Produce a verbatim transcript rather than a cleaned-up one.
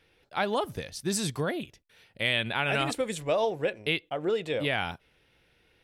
I love this. This is great. And I don't I know. I think this movie's well written. It, I really do. Yeah.